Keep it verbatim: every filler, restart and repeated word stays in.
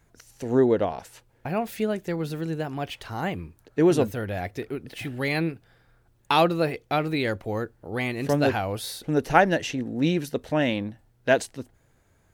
threw it off. I don't feel like there was really that much time. It was in the a third act. It, she ran out of the out of the airport, ran into the, the house. From the time that she leaves the plane, that's the